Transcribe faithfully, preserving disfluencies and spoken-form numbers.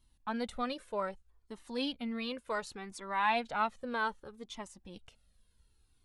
On the twenty-fourth, the fleet and reinforcements arrived off the mouth of the Chesapeake.